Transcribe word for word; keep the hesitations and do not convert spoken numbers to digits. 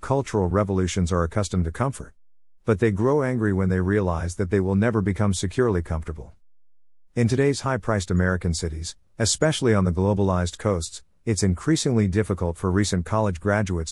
Cultural revolutions are accustomed to comfort. But they grow angry when they realize that they will never become securely comfortable. In today's high-priced American cities, especially on the globalized coasts, it's increasingly difficult for recent college graduates